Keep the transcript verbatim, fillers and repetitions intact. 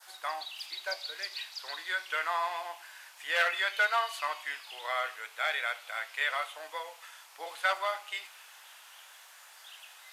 Qui t'appelait son lieutenant, fier lieutenant, sens-tu le courage d'aller l'attaquer à son bord pour savoir qui